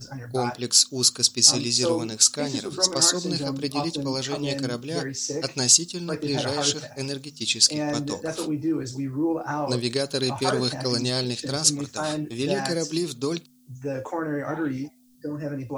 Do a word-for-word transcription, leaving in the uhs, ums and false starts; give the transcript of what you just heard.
Комплекс узкоспециализированных сканеров, способных определить положение корабля относительно ближайших энергетических потоков. Навигаторы первых колониальных транспортов вели корабли вдоль